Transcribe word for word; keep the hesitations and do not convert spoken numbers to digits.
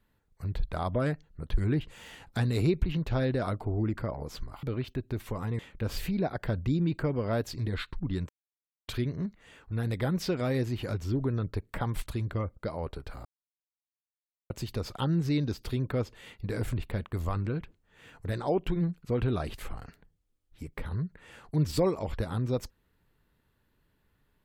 und dabei natürlich einen erheblichen Teil der Alkoholiker ausmacht. Er berichtete vor allem, dass viele Akademiker bereits in der Studienzeit trinken und eine ganze Reihe sich als sogenannte Kampftrinker geoutet haben. Hat sich das Ansehen des Trinkers in der Öffentlichkeit gewandelt und ein Outing sollte leicht fallen. Hier kann und soll auch der Ansatz